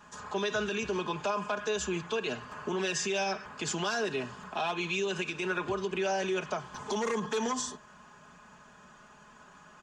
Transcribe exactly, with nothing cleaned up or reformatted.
cometan delito, me contaban parte de sus historias. Uno me decía que su madre ha vivido desde que tiene recuerdo privada de libertad. ¿Cómo rompemos